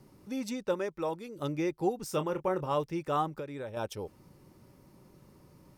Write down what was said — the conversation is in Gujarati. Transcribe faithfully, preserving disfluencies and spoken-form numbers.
મોદીજી, તમે પ્લોગિંગ અંગે ખૂબ સમર્પણ ભાવથી કામ કરી રહ્યા છો.